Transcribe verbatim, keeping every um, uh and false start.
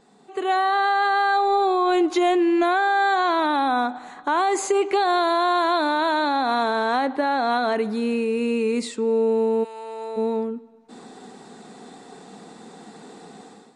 जन्ना आशिका तार